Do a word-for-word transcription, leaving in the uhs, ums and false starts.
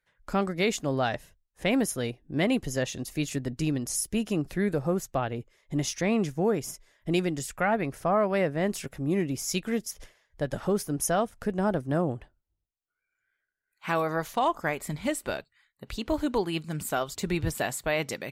Congregational life. Famously, many possessions featured the demon speaking through the host body in a strange voice and even describing faraway events or community secrets that the host himself could not have known. However, Falk writes in his book, the people who believed themselves to be possessed by a Dybbuk